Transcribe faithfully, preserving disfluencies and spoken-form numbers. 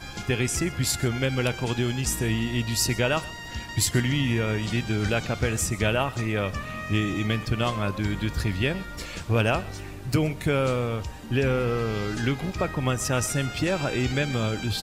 intéressé, puisque même l'accordéoniste est, est du Ségala, puisque lui, euh, il est de la Capelle Ségala et, euh, et, et maintenant de, de Trévien. Voilà. Donc, euh, le, le groupe a commencé à Saint-Pierre et même le